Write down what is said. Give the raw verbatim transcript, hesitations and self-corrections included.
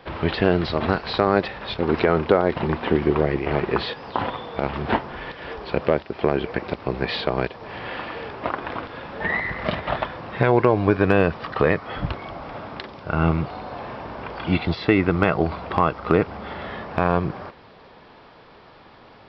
returns on that side, so we're going diagonally through the radiators. Um, so both the flows are picked up on this side. Held on with an earth clip. Um, you can see the metal pipe clip. Um,